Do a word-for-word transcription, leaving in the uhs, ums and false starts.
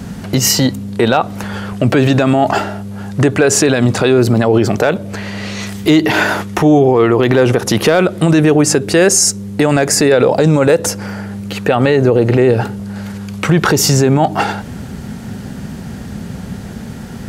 ici et là. On peut évidemment déplacer la mitrailleuse de manière horizontale. Et pour le réglage vertical, on déverrouille cette pièce et on a accès alors à une molette qui permet de régler plus précisément